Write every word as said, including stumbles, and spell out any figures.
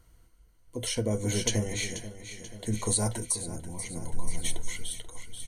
Potrzeba wyrzeczenia się. Tylko za tę cenę można pokonać to wszystko.